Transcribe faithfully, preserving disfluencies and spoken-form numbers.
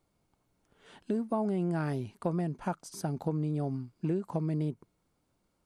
หรือเว้าง่ายๆก็แม่นพรรคสังคมนิยมหรือคอมมิวนิสต์